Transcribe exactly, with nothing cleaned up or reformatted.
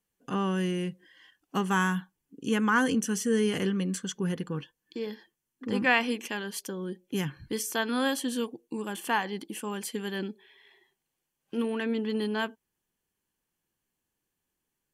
og, øh, og var ja, meget interesseret i, at alle mennesker skulle have det godt. Ja, det gør jeg helt klart også stadig. Ja. Hvis der er noget, jeg synes er uretfærdigt i forhold til, hvordan nogle af mine veninder